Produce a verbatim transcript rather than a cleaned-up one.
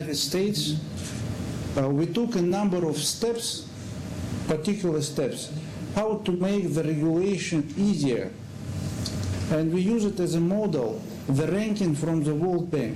United States, uh, we took a number of steps, particular steps, how to make the regulation easier. And we use it as a model, the ranking from the World Bank.